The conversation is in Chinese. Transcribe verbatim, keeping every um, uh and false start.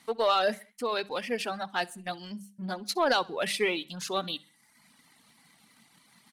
如果作为博士生的话，能能做到博士，已经说明